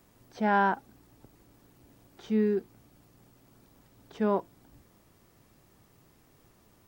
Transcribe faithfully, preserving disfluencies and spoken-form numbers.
茶、中、ちょ。